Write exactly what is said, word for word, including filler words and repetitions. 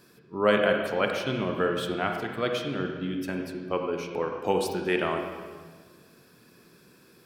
right at collection or very soon after collection, or do you tend to publish or post the data on